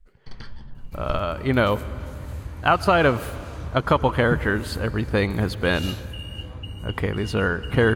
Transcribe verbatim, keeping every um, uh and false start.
Uh, you know, outside of a couple characters, everything has been... Okay, these are characters.